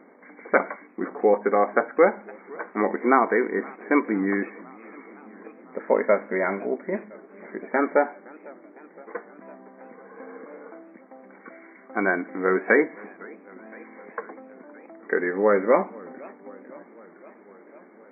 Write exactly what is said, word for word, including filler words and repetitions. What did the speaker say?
So, we've quartered our set square, and what we can now do is simply use the forty-five degree angle here through the centre, and then rotate, go the other way as well,